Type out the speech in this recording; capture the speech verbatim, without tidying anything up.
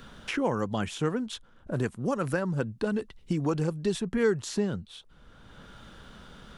sure of my servants, and if one of them had done it, he would have disappeared since.